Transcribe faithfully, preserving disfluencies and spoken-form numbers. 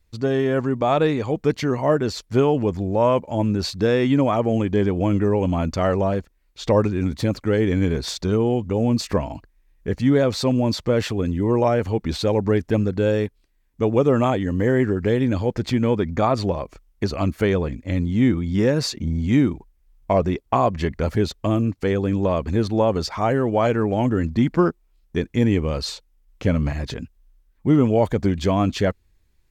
Day, everybody. Hope that your heart is filled with love on this day. You know, I've only dated one girl in my entire life, started in the tenth grade, and it is still going strong. If you have someone special in your life, hope you celebrate them today. But whether or not you're married or dating, I hope that you know that God's love is unfailing, and you, yes, you are the object of his unfailing love, and his love is higher, wider, longer, and deeper than any of us can imagine. We've been walking through John chapter